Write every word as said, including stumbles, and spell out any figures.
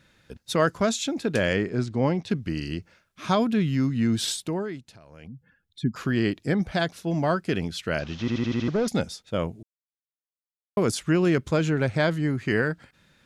So our question today is going to be, how do you use storytelling to create impactful marketing strategy for your business? So oh, it's really a pleasure to have you here.